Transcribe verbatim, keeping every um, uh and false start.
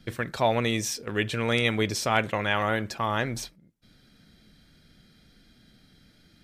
different colonies originally, and we decided on our own times.